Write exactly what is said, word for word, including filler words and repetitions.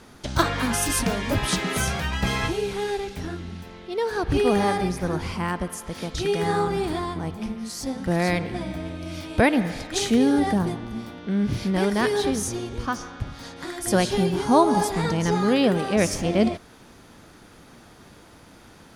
Uh-uh, Cicero Lipschitz. He had it coming. You know how people have these little habits that get you down? Like burning. Burning with chew gum. Mm, no, not chew. Pop. So I came home this one day and I'm really irritated.